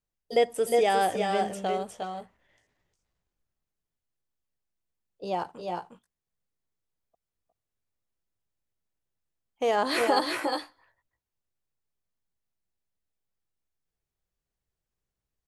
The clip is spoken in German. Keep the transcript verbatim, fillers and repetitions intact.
Letztes Jahr Letztes im Jahr im Winter. Winter. Ja, Ja, ja. ja.